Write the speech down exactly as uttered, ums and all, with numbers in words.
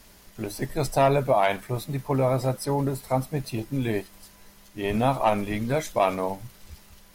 Flüssigkristalle beeinflussen die Polarisation des transmittierten Lichts, je nach anliegender Spannung.